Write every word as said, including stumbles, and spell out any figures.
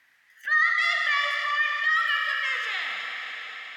Fluffy Baseboard Yoga Division!